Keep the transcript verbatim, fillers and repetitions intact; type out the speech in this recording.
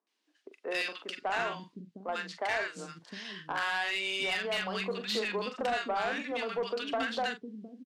no quintal, lá de casa. Aí a minha mãe, quando chegou no trabalho, minha mãe botou debaixo da